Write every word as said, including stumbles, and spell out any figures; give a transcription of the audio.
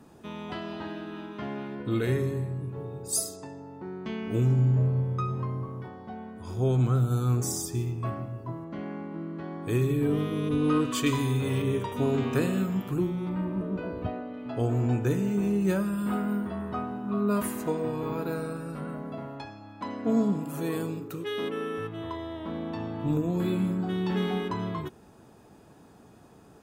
lês um romance, eu te contemplo, ondeia lá fora um vento muito